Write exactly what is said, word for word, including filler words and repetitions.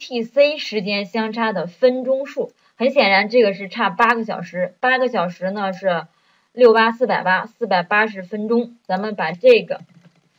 T C 时间相差的分钟数。很显然，这个是差八个小时，八个小时呢是六八四百八，四百八十分钟。咱们把这个